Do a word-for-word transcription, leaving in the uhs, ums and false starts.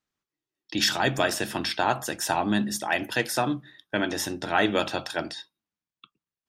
Die Schreibweise von Staatsexamen ist einprägsam, wenn man es in drei Wörter trennt.